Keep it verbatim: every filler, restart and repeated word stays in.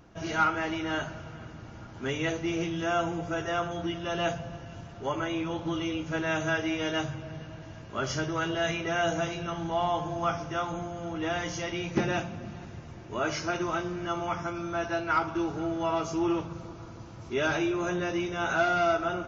أعمالنا من يهده الله فلا مضل له ومن يضلل فلا هادي له وأشهد أن لا إله إلا الله وحده لا شريك له وأشهد أن محمدا عبده ورسوله يا أيها الذين آمنوا